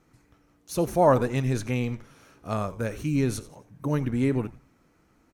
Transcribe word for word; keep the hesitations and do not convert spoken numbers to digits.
so far that in his game uh, that he is going to be able to